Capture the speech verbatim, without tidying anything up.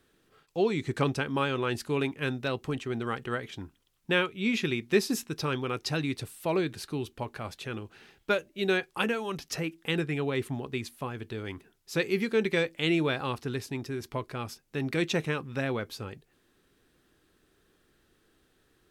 Or you could contact My Online Schooling and they'll point you in the right direction. Now, usually this is the time when I tell you to follow the Schools Podcast channel, but, you know, I don't want to take anything away from what these five are doing. So if you're going to go anywhere after listening to this podcast, then go check out their website.